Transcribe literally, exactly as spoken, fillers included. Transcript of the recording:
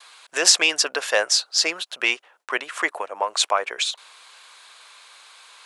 This means of defense seems to be pretty frequent among spiders.